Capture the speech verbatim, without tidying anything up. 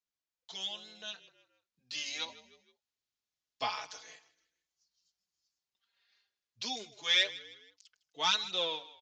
con Dio Padre. Dunque, quando